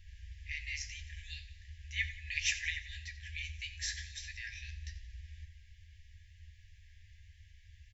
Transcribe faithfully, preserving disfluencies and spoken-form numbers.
And as they grew up, they would naturally want to create things close to their heart.